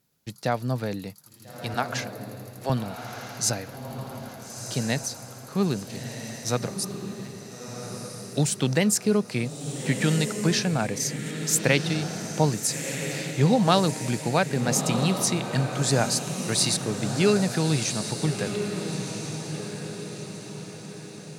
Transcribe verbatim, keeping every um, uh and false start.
Життя в новеллі. Інакше воно зайве. Кінець хвилинки задротства. У студентські роки Тютюнник пише нарис з третьої полиці. Його мали опублікувати на стінівці ентузіасти російського відділення філологічного факультету.